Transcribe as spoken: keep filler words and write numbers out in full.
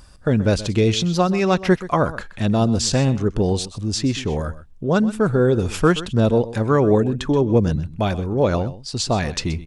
her investigations on the electric arc and on the sand ripples of the seashore won for her the first medal ever awarded to a woman by the Royal Society.